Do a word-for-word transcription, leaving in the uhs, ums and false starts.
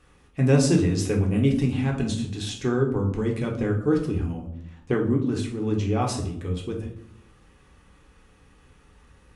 And thus it is that when anything happens to disturb or break up their earthly home, their rootless religiosity goes with it.